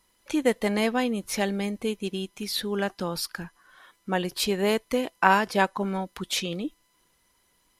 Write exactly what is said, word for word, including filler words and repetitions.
Deteneva inizialmente i diritti sulla Tosca, ma li cedette a Giacomo Puccini.